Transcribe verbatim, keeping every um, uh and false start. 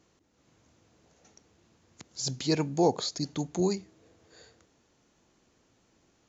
sberbox ты тупой